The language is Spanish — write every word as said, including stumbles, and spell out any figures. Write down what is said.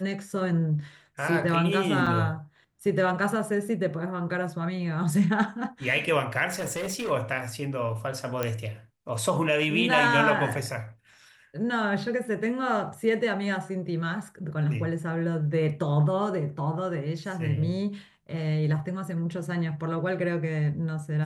nexo en si Ah, te qué bancas lindo. a, si te bancas a Ceci, te puedes bancar a su amiga. O sea, ¿Y hay que bancarse a Ceci o estás haciendo falsa modestia? ¿O sos una divina y no lo nada. confesás? No, yo qué sé, tengo siete amigas íntimas con las Sí, cuales hablo de todo, de todo, de ellas, de sí. mí, eh, y las tengo hace muchos años, por lo cual creo que no será.